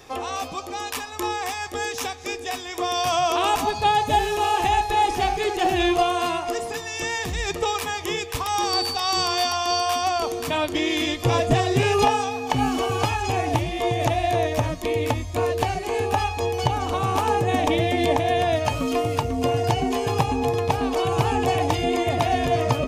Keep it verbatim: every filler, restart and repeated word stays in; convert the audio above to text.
आपका जलवा है बेशक जलवा, आपका जलवा है बेशक जलवा, इसलिए ही तो नहीं था साया। नबी का जलवा कहाँ नहीं है, नबी का जलवा कहाँ नहीं है, नबी का जलवा कहाँ नहीं है।